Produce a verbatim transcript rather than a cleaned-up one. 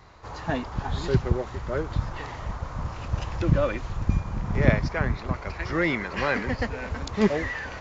Tape. Super rocket boat. Still going. Yeah, it's going like a dream at the moment.